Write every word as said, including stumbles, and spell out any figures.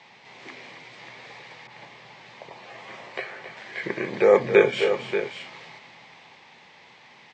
Dub this. Dub this.